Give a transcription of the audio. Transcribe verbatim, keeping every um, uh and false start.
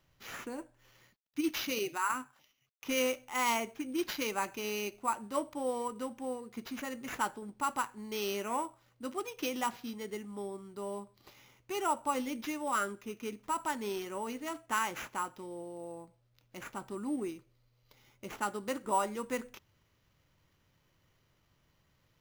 diceva che, eh, ti diceva che qua- dopo, dopo che ci sarebbe stato un papa nero, dopodiché la fine del mondo. Però poi leggevo anche che il papa nero in realtà è stato, è stato lui, è stato Bergoglio perché